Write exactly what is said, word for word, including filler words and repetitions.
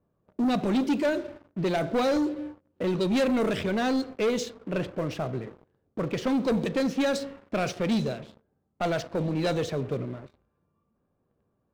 una política de la cual el gobierno regional es responsable, porque son competencias transferidas a las comunidades autónomas.